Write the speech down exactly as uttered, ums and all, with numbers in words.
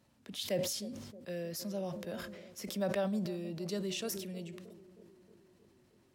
petit à petit, euh, sans avoir peur. Ce qui m'a permis de, de dire des choses qui venaient du